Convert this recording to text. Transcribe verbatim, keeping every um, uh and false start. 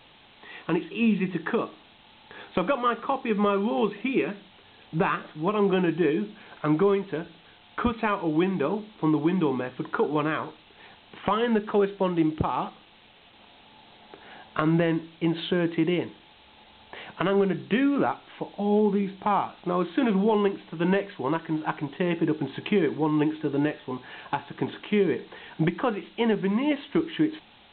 and it's easy to cut. So I've got my copy of my rules here, that what I'm going to do, I'm going to cut out a window from the window method, cut one out, find the corresponding part, and then insert it in. And I'm going to do that for all these parts. Now, as soon as one links to the next one, I can I can tape it up and secure it. One links to the next one, I can secure it. And because it's in a veneer structure, it's